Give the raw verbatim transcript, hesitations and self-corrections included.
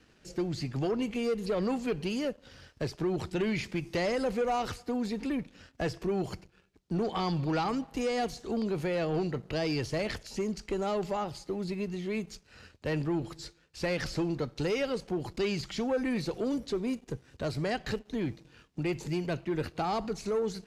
achttausend Wohnungen jedes Jahr, nur für die. Es braucht drei Spitäler für achttausend Leute. Es braucht nur ambulante Ärzte, ungefähr hundertdreiundsechzig sind es genau auf achttausend in der Schweiz. Dann braucht es sechshundert Lehrer, es braucht dreißig Schulhäuser und so weiter. Das merken die Leute. Und jetzt nimmt natürlich die Arbeitslosen